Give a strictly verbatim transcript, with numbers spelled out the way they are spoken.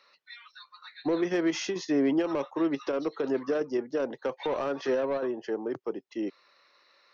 Mu bihe bishize ibinyamakuru bitandukanye byagiye byandika ko Ange yaba yarinjiye muri politiki.